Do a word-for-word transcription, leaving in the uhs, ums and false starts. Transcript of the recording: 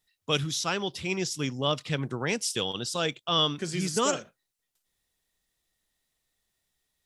but who simultaneously love Kevin Durant still. And it's like, um, because he's, he's not. Stud.